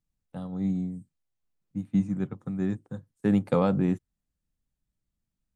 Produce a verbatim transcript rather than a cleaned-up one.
Está muy difícil de responder esta. Ser incapaz de